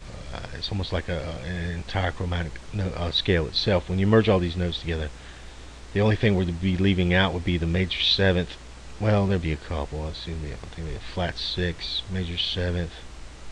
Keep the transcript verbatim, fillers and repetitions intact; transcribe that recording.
uh, it's almost like a, an entire chromatic no, uh, scale itself. When you merge all these notes together, the only thing we'd be leaving out would be the major seventh. Well, there'd be a couple. Let's see, I think we have flat six, major seventh,